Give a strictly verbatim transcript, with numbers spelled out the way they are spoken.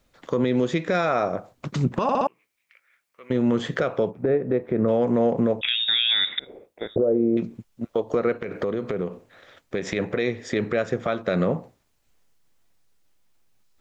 Con mi música pop, con mi música pop de, de que no, no, no tengo ahí un poco de repertorio, pero pues siempre, siempre hace falta, ¿no?